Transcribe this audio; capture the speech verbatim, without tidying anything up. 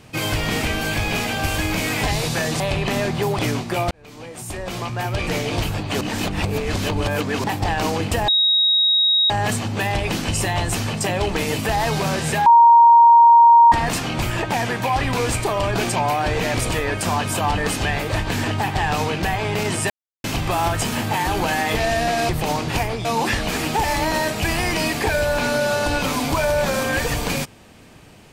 Hey there, you, you gotta listen my melody. You hear the word we how it does make sense. Tell me there was a everybody was toy the toy. Them stereotypes on his made. How it made his but anyway. From hey oh, happy